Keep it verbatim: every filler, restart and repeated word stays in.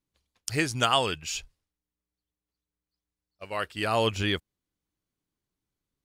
his knowledge of archaeology, of